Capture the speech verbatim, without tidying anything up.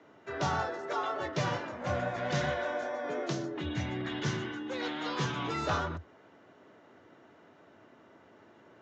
Somebody's gonna get hurt. Some